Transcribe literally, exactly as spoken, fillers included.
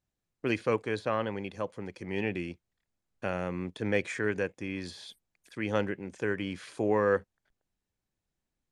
really focus on, and we need help from the community um, to make sure that these three hundred thirty-four